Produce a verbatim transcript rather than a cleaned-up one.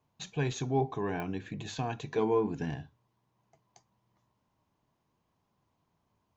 Nice place to walk around if you decide to go over there.